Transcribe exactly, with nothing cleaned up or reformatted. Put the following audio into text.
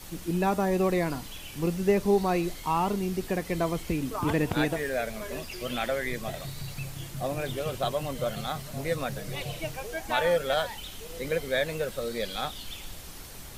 ഇല്ലാതായതോടെയാണ് മൃതദേഹവുമായി ആറ് നീന്തിക്കിടക്കേണ്ട അവസ്ഥയിൽ ഇവരെത്തിയത്. ഒരു നടപടി മാത്രം அவங்களுக்கு ஒரு சபை கொண்டு வரணும்னா முடிய மாட்டேங்குது. மறையூரில் எங்களுக்கு வேணுங்கிற சௌகரியம்னா